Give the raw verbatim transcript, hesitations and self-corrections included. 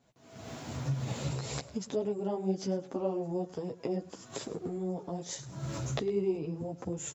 историю грамм я тебе отправлю вот этот, ну а четыре его почту.